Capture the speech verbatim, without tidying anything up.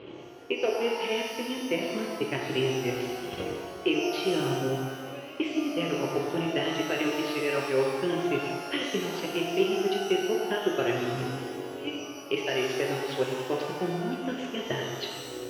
E talvez restem até uma cicatrizes. Eu te amo. E se me der uma oportunidade para eu que estiver ao meu alcance, para que não se arrependa de ter voltado para mim. Estarei esperando sua resposta com muita ansiedade.